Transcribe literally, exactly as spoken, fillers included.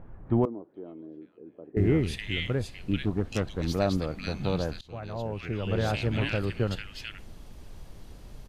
Tuvo emoción el, el partido. Sí, sí, hombre. Y tú que estás temblando a estas horas. Bueno, sí, hombre, hace mucha ilusión.